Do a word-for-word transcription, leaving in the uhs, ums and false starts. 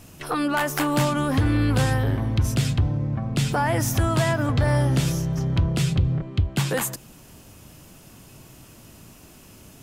Und weißt du, wo du hin willst? Weißt du, wer du bist? Willst du